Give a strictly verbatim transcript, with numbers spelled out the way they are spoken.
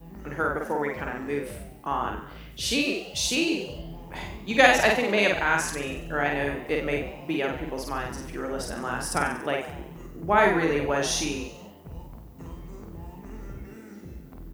on her before we kind of move on. She, she, you guys, I think may have asked me, or I know it may be on people's minds if you were listening last time, like, why really was she